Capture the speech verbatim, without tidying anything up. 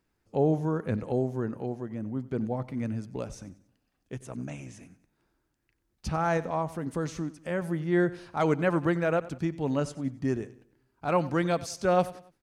Over and over and over again, we've been walking in his blessing. It's amazing. Tithe, offering, first fruits every year. I would never bring that up to people unless we did it. I don't bring up stuff